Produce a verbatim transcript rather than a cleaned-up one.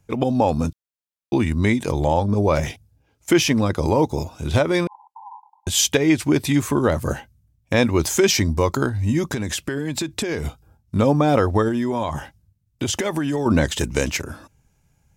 moments you meet along the way. Fishing like a local is having that stays with you forever. And with Fishing Booker, you can experience it too, no matter where you are. Discover your next adventure